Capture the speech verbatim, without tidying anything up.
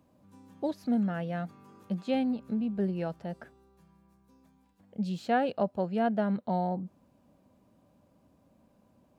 ósmego maja, Dzień Bibliotek. Dzisiaj opowiadam o